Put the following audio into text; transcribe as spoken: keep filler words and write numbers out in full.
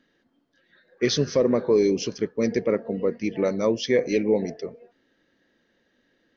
Es un fármaco de uso frecuente para combatir la náusea y el vómito.